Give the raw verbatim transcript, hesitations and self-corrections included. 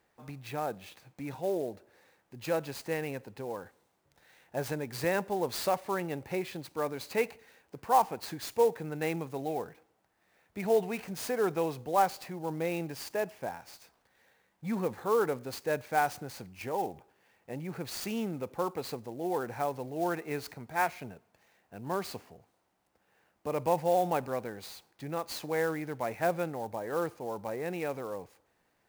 be judged. Behold, the judge is standing at the door. As an example of suffering and patience, brothers, take the prophets who spoke in the name of the Lord. Behold, we consider those blessed who remained steadfast. You have heard of the steadfastness of Job, and you have seen the purpose of the Lord, how the Lord is compassionate and merciful. But above all, my brothers, do not swear either by heaven or by earth or by any other oath,